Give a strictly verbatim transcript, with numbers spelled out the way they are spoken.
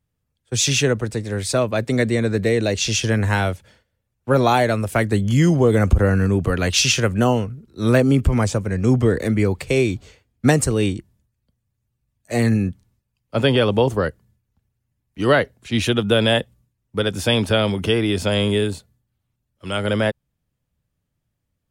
So she should have protected herself. I think at the end of the day, like, she shouldn't have relied on the fact that you were going to put her in an Uber. Like, she should have known, let me put myself in an Uber and be okay mentally. And I think y'all are both right. You're right. She should have done that. But at the same time, what Katie is saying is, I'm not going to match.